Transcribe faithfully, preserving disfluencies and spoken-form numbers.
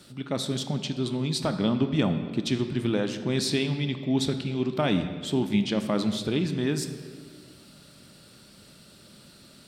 publicações contidas no Instagram do Bião, que tive o privilégio de conhecer em um minicurso aqui em Urutaí. Sou ouvinte já faz uns três meses.